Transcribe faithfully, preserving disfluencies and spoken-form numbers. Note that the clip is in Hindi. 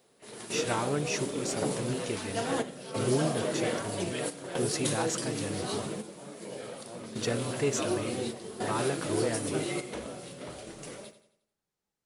श्रावण शुक्ल सप्तमी के दिन मूल नक्षत्र में तुलसीदास का जन्म हुआ। जन्मते समय बालक रोया नहीं।